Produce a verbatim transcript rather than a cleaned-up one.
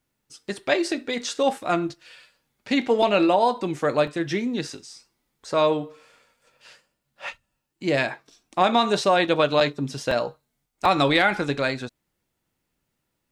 It's basic bitch stuff, and people want to laud them for it like they're geniuses. So, yeah, I'm on the side of I'd like them to sell. Oh no, we aren't at the Glazers.